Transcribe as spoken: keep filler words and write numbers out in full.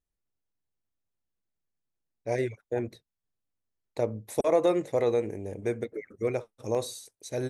ايوه فهمت. طب فرضا فرضا ان بيب جوارديولا خلاص سلم